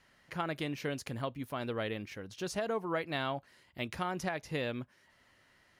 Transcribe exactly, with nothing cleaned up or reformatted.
Conic Insurance can help you find the right insurance. Just head over right now and contact him